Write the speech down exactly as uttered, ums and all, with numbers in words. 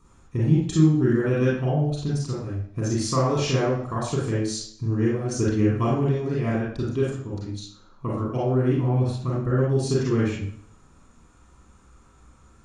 and he too regretted it almost instantly as he saw the shadow cross her face and realized that he had unwittingly added to the difficulties of her already almost unbearable situation.